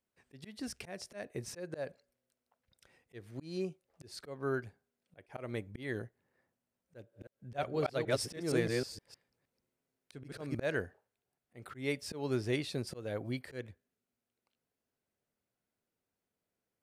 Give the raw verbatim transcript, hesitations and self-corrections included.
Did you just catch that? It said that if we discovered like how to make beer, that that, that was like a stimulated to become better and create civilization so that we could